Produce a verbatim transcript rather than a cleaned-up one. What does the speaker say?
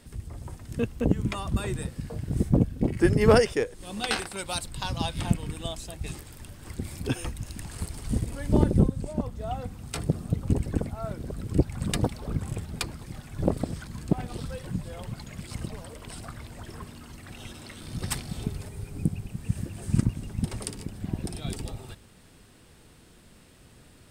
You Mark made it. Didn't you make it? Well, I made it through, but I paddled in the last second. Bring mine on as well, Joe. Oh. Playing on the beach still.